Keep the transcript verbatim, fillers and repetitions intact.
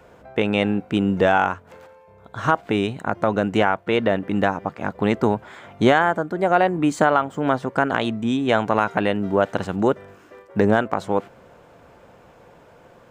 pengen pindah H P atau ganti H P dan pindah pakai akun itu, ya tentunya kalian bisa langsung masukkan I D yang telah kalian buat tersebut dengan password